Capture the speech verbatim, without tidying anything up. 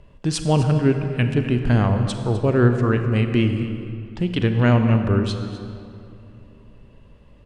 This one hundred fifty pounds, or whatever it may be, take it in round numbers,